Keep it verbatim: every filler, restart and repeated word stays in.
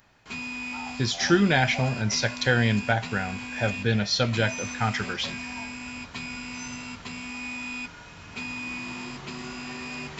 His true national and sectarian background have been a subject of controversy.